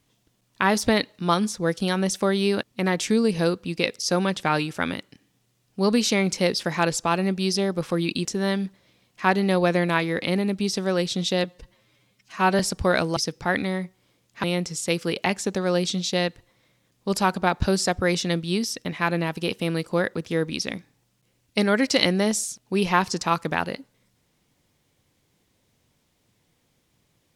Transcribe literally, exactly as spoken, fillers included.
I've spent months working on this for you, and I truly hope you get so much value from it. We'll be sharing tips for how to spot an abuser before you eat to them, how to know whether or not you're in an abusive relationship, how to support a abusive partner, how to safely exit the relationship. We'll talk about post-separation abuse and how to navigate family court with your abuser. In order to end this, we have to talk about it.